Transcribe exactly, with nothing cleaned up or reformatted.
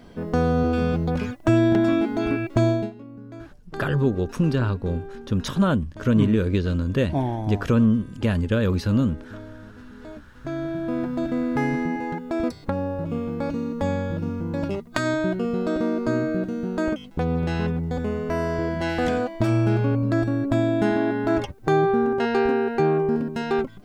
깔보고 풍자하고 좀 천한 그런 일로 여겨졌는데 어. 이제 그런 게 아니라 여기서는